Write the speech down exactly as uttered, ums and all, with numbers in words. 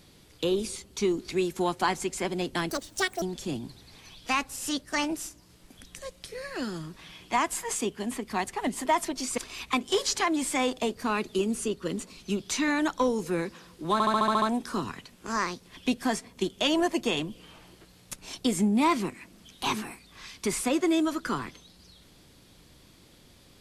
Ace, two, three, four, five, six, seven, eight, nine, Jack, Queen, King. That's sequence. Good girl. That's the sequence that cards come in. So that's what you say. And each time you say a card in sequence, you turn over one, one, one card. Why? Because the aim of the game is never, ever to say the name of a card